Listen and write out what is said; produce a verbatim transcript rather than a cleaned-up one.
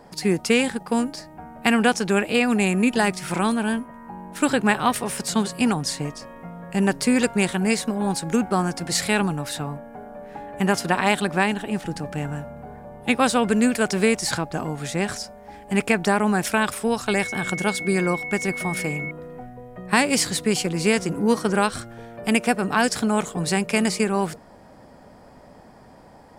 cultuur tegenkomt en omdat het door eeuwen heen niet lijkt te veranderen, vroeg ik mij af of het soms in ons zit. Een natuurlijk mechanisme om onze bloedbanden te beschermen of zo. En dat we daar eigenlijk weinig invloed op hebben. Ik was wel benieuwd wat de wetenschap daarover zegt en ik heb daarom mijn vraag voorgelegd aan gedragsbioloog Patrick van Veen. Hij is gespecialiseerd in oergedrag en ik heb hem uitgenodigd om zijn kennis hierover